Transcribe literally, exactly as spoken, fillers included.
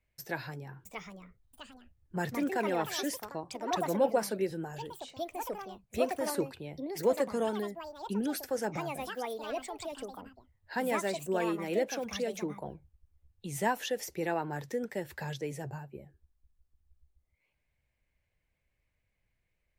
Strachania. Strachania. Strachania. Martynka miała wszystko, czego mogła sobie wymarzyć. Piękne suknie, Piękne suknie, złote korony i mnóstwo zabawek. Hania zaś była jej najlepszą przyjaciółką. Hania zaś była jej najlepszą przyjaciółką i zawsze wspierała Martynkę w każdej zabawie.